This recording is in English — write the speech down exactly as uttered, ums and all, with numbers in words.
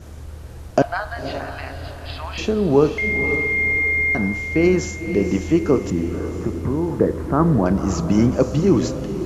Another challenge social work and face the difficulty to prove that someone is being abused.